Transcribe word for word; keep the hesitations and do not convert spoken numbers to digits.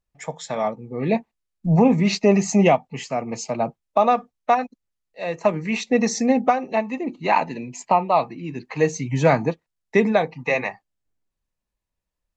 çok severdim böyle. Bunu vişnelisini yapmışlar mesela. Bana ben e, tabii vişnelisini ben yani dedim ki ya dedim standardı iyidir, klasiği güzeldir. Dediler ki dene.